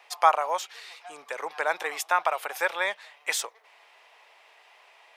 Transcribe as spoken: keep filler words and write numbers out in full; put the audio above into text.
Espárragos interrumpe la entrevista para ofrecerle eso.